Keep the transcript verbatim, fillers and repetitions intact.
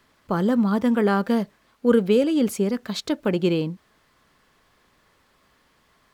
பல மாதங்களாக ஒரு வேலையில் சேர கஷ்டப்படுகிறேன்.